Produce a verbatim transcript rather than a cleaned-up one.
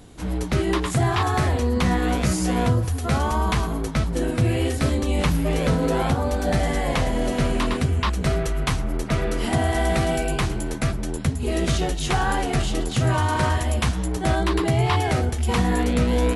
Try, you should try.